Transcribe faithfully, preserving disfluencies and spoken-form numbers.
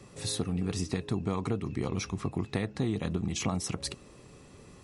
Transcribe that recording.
profesor Univerziteta u Beogradu, Biološkog fakulteta i redovni član Srpske